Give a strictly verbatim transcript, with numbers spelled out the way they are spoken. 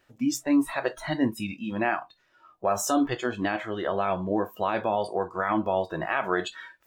these things have a tendency to even out. While some pitchers naturally allow more fly balls or ground balls than average,